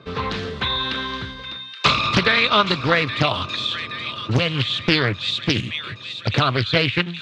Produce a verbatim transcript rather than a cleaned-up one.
Today on the Grave Talks, When Spirits Speak, a conversation